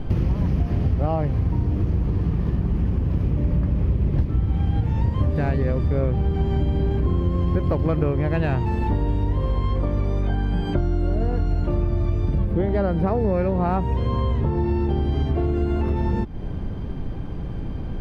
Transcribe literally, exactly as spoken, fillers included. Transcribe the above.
Rồi cha về Âu Cơ, tiếp tục lên đường nha cả nhà. Nguyên gia đình sáu người luôn hả?